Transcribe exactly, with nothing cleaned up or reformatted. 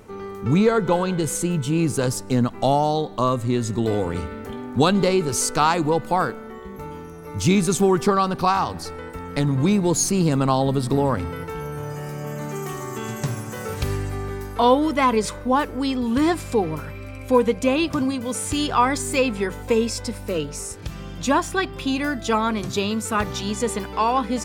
We are going to see Jesus in all of his glory. One day the sky will part. Jesus will return on the clouds, and we will see him in all of his glory. Oh, that is what we live for, for the day when we will see our Savior face to face. Just like Peter, John, and James saw Jesus in all his